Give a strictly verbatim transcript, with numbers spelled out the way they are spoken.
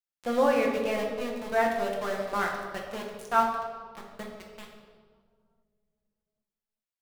The lawyer began a few congratulatory remarks, but David stopped him.